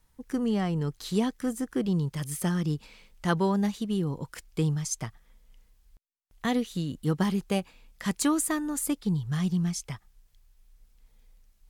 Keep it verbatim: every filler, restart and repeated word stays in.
組合の規約作りに携わり、多忙な日々を送っていました。ある日呼ばれて課長さんの席に参りました。